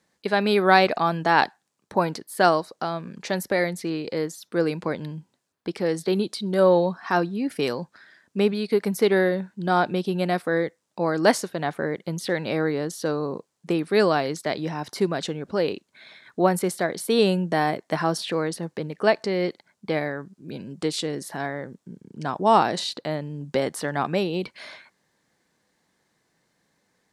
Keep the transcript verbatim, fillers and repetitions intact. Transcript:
If I may write on that point itself, um, transparency is really important because they need to know how you feel. Maybe you could consider not making an effort or less of an effort in certain areas so they realize that you have too much on your plate. Once they start seeing that the house chores have been neglected, their you know, dishes are not washed, and beds are not made,